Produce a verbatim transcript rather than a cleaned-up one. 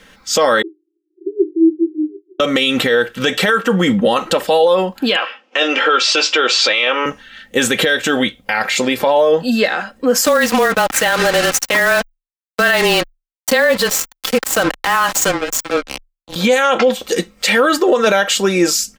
sorry, the main character, the character we want to follow. Yeah. And her sister, Sam, is the character we actually follow. Yeah. The story's more about Sam than it is Tara. But, I mean, Tara just kicks some ass in this movie. Yeah, well, Tara's the one that actually is